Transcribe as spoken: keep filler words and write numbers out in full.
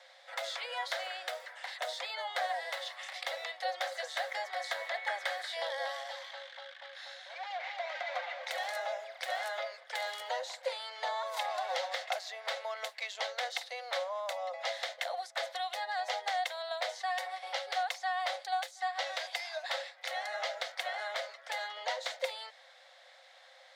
Así, así, así nomás. Que mientras más te acercas, más aumentas mi ansiedad. Tan, tan, clandestino. Así mismo lo quiso el destino. No busques problemas donde no los hay, los hay, los hay. Tan, tan clandestino.